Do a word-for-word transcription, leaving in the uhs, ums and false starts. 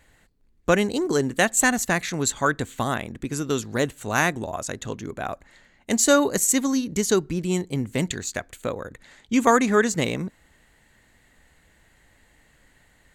But in England, that satisfaction was hard to find because of those red flag laws I told you about. And so a civilly disobedient inventor stepped forward. You've already heard his name.